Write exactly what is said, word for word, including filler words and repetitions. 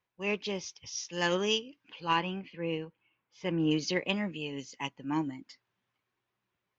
We're just slowly plodding through some user interviews at the moment.